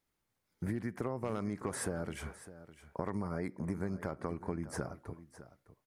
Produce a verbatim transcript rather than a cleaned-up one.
Vi ritrova l'amico Serge, ormai diventato alcolizzato.